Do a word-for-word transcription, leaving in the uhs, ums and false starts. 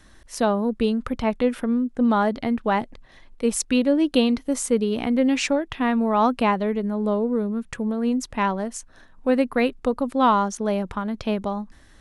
So, being protected from the mud and wet, they speedily gained the city, and in a short time were all gathered in the low room of Tourmaline's palace, where the great book of laws lay upon a table.